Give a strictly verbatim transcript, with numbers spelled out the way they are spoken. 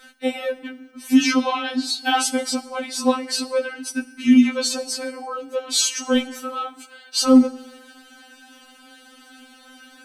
and visualize aspects of what he's like. So whether it's the beauty of a sunset or the strength of some